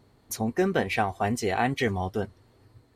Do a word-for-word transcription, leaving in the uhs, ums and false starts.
从根本上缓解安置矛盾。